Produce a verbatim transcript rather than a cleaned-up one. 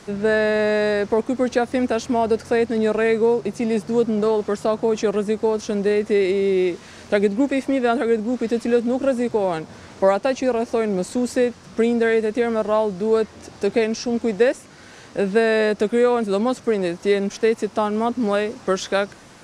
Dhe por ky përqafim tashmë do të kthehet në një rregull i cili duhet ndodhë për sa kohë që rrezikohet shëndeti i target grupi i fëmijëve dhe target grupi të cilët nuk rrezikohen, por ata që i rrethojnë mësuesit, prindërit e tjerë me radhë duhet të kenë shumë kujdes dhe të krijohen, sidomos prindërit, të jenë mbështetësit tanë më të mëdhenj për shkak